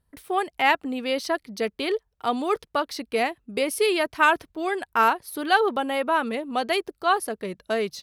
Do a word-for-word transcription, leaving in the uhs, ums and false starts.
Smartphone app निवेशक जटिल, अमूर्त पक्षकेँ बेसी यथार्थपूर्ण आ सुलभ बनयबामे मदति कऽ सकैत अछि।